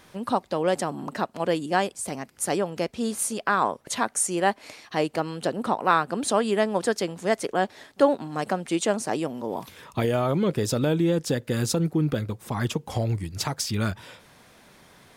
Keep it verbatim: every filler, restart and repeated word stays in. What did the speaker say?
準確度咧就唔及我哋而家成日使用嘅 P C R 測試咧係咁準確啦。咁所以咧澳洲政府一直咧都唔係咁主張使用嘅。係啊，咁啊其實咧呢一隻嘅新冠病毒快速抗原測試咧。